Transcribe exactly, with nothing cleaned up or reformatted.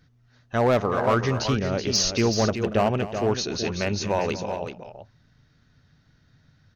However, Argentina, Argentina is still is one of the dominant forces in men's volleyball. volleyball.